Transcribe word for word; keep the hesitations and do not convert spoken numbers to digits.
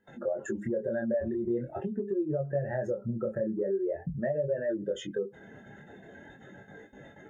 Karcsú fiatalember lévén a kikötői raktárházak munkafelügyelője mereven elutasított.